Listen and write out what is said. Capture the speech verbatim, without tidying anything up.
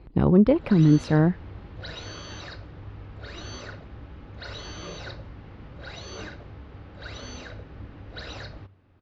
No one did come in, sir.